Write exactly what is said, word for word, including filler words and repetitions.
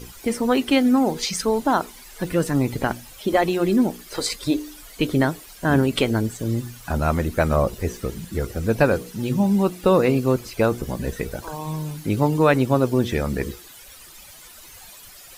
で、その意見の思想が、先ほどさんが言ってた、左寄りの組織的な、あの意見なんですよね。あの、アメリカのテストよりただ、日本語と英語違うと思うんですよ、性格。日本語は日本の文章を読んでる。